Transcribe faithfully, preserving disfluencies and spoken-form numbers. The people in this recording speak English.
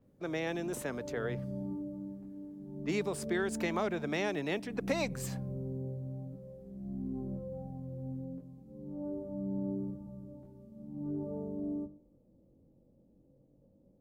The man in the cemetery. The evil spirits came out of the man and entered the pigs.